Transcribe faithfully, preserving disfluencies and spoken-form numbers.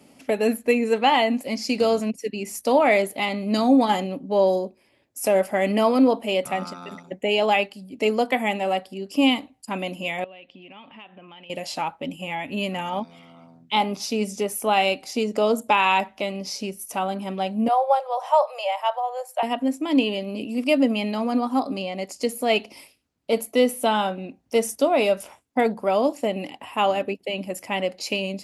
for this these events, and she goes into these stores and no one will serve her. No one will pay attention to Ah, her. They are like they look at her and they're like, you can't come in here. Like you don't have the money to shop in here, you know? ah, And she's just like, she goes back and she's telling him like, no one will help me. I have all this, I have this money and you've given me and no one will help me. And it's just like, it's this um this story of her growth and how mm, everything has kind of changed